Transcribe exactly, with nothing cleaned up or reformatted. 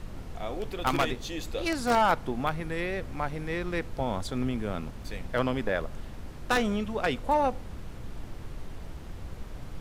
A ultradireitista. Mari... Exato, Marine, Marine Le Pen, se eu não me engano. Sim. É o nome dela. Tá indo aí. Qual a